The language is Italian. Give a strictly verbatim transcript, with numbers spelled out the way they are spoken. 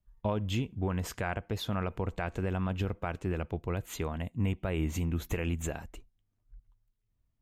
Oggi buone scarpe sono alla portata della maggior parte della popolazione nei paesi industrializzati.